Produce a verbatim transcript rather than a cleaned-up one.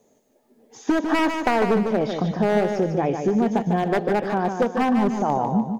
เสื้อผ้าสไตล์วินเทจของเธอส่วนใหญ่ซื้อมาจากงานลดราคาเสื้อผ้ามือสอง